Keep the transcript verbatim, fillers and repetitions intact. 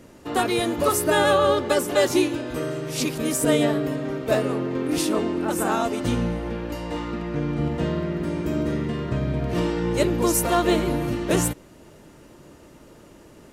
Tady jen kostel bez dveří, všichni se jen berou, píšou a závidí. Jen postavy bez